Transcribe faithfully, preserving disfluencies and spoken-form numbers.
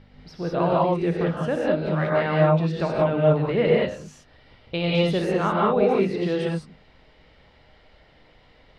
with all these different symptoms right now, we just don't know what it is. And she said it's not always just